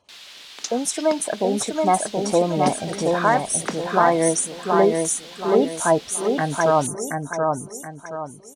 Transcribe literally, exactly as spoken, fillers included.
Instruments of ancient Mesopotamia include harps, lyres, lyres, reed pipes, and drums, and drums, and drums.